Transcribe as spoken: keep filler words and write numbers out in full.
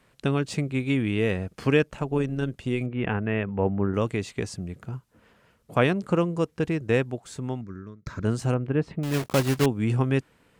등을 챙기기 위해 불에 타고 있는 비행기 안에 머물러 계시겠습니까? 과연 그런 것들이 내 목숨은 물론 다른 사람들의 생명까지도 위험에